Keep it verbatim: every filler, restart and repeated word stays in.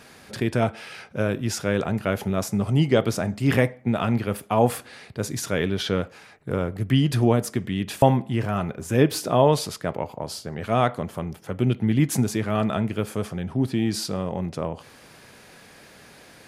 Vertreter äh, Israel angreifen lassen. Noch nie gab es einen direkten Angriff auf das israelische äh, Gebiet, Hoheitsgebiet vom Iran selbst aus. Es gab auch aus dem Irak und von verbündeten Milizen des Iran Angriffe von den Houthis äh, und auch